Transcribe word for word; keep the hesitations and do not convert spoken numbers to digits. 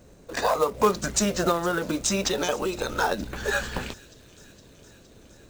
All the books the teachers don't really be teaching that week or nothing.